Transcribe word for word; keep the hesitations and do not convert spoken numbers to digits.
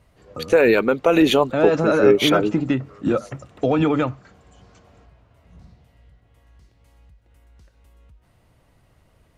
Putain, y'a même pas les gens pour attends, attends, il a quitté, quitté. Il a... Oron, il revient.